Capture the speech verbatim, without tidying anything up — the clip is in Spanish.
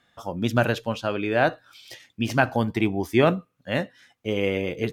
misma responsabilidad, misma contribución, ¿eh? Eh, es,